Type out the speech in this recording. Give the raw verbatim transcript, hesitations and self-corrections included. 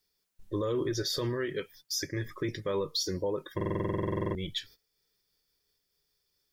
Below is a summary of significantly developed symbolic functions in each of them.